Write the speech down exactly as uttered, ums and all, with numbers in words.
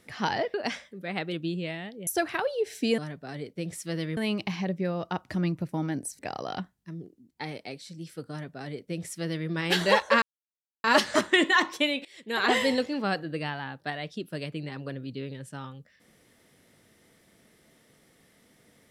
cut. I'm very happy to be here. Yeah. So how are you feeling about it? Thanks for the feeling ahead of your upcoming performance gala. Um, I actually forgot about it. Thanks for the reminder. uh, uh, I'm not kidding. No, I've been looking forward to the gala, but I keep forgetting that I'm going to be doing a song.